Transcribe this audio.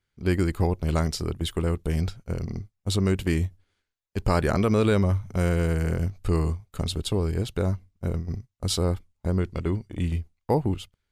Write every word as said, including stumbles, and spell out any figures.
ligget i kortene i lang tid, at vi skulle lave et band. Øhm, og så mødte vi et par af de andre medlemmer øh, på konservatoriet i Esbjerg, øhm, og så har jeg mødt Malou i Aarhus.